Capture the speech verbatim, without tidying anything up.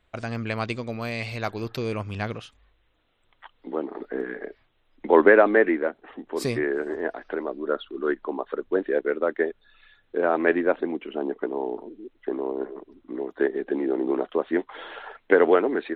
tan emblemático como es el Acueducto de los Milagros. Bueno, eh, volver a Mérida, porque sí. a Extremadura suelo ir con más frecuencia. Es verdad que a Mérida hace muchos años que no que no, no he tenido ninguna actuación, pero bueno, me sigue